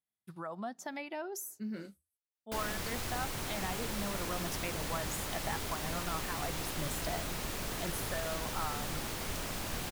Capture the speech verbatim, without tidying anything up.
Roma tomatoes mm-hmm. for their stuff, and I didn't know what a Roma tomato was at that point. I don't know how, I just missed it. And so um,